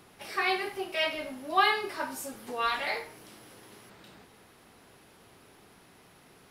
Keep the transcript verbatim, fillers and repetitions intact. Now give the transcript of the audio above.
I kind of think I did one cup of water.